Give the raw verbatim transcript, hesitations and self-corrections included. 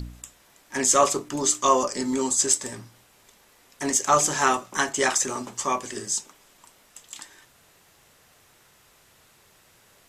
and it also boosts our immune system, and it also have antioxidant properties.